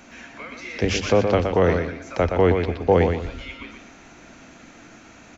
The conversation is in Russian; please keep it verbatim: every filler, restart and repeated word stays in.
ты что такой такой тупой